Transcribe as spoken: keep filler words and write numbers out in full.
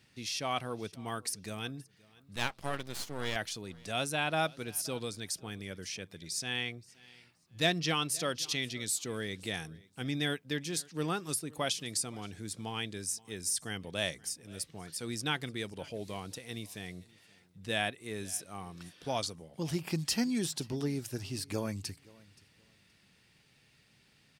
he shot her with Mark's gun. That part of the story actually does add up, but it still doesn't explain the other shit that he's saying. Then John starts changing his story again. I mean, they're they're just relentlessly questioning someone whose mind is is scrambled eggs in this point. So he's not going to be able to hold on to anything that is um, plausible. Well, he continues to believe that he's going to